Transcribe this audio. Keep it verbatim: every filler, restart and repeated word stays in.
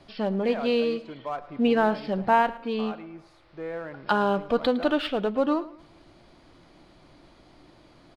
sem lidi, mýval jsem party a potom to došlo do bodu,